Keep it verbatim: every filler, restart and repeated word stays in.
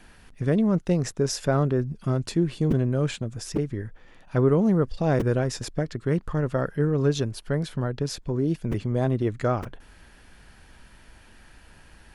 If anyone thinks this founded on too human a notion of a Savior, I would only reply that I suspect a great part of our irreligion springs from our disbelief in the humanity of God.